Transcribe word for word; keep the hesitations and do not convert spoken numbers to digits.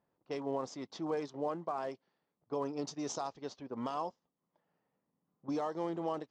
Okay, we want to see it two ways. One, by going into the esophagus through the mouth. We are going to want to